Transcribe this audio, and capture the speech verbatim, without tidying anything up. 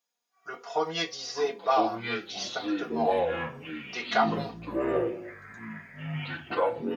Le premier disait bas mais distinctement: Décamon.